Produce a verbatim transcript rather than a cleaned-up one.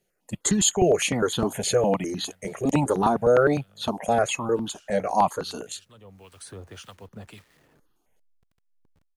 The two schools share some facilities, including the library, some classrooms, and offices.